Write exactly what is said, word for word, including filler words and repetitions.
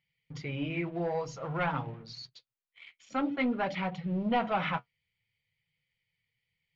was aroused, something that had never happened.